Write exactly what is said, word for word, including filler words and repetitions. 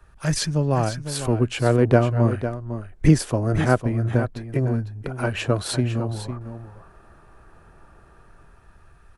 I see the lives for which I lay down mine, peaceful and happy in that England I shall see no more.